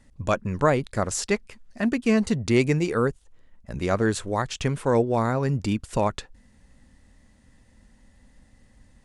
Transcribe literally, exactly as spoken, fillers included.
Button-Bright got a stick and began to dig in the earth, and the others watched him for a while in deep thought.